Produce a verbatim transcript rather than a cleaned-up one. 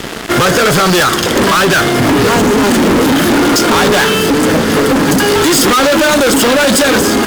Başlar efendiye. Haydi. Haydi. İsmail efendi sonra içeriz.